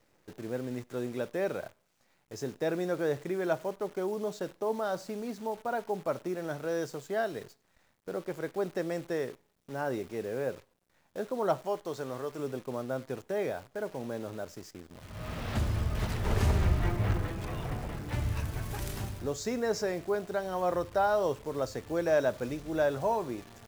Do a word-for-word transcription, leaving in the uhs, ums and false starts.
el primer ministro de Inglaterra. Es el término que describe la foto que uno se toma a sí mismo para compartir en las redes sociales, pero que frecuentemente nadie quiere ver. Es como las fotos en los rótulos del comandante Ortega, pero con menos narcisismo. Los cines se encuentran abarrotados por la secuela de la película El Hobbit.